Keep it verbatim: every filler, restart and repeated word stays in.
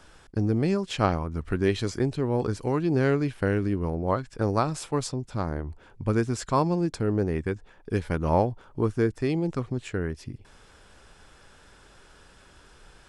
In the male child, the predaceous interval is ordinarily fairly well marked and lasts for some time, but it is commonly terminated, if at all, with the attainment of maturity.